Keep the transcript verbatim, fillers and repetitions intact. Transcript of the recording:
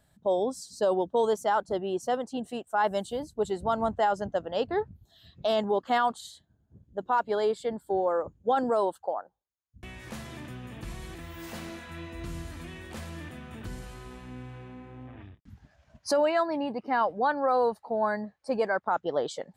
poles. So we'll pull this out to be seventeen feet five inches, which is one one thousandth of an acre. And we'll count the population for one row of corn. So we only need to count one row of corn to get our population.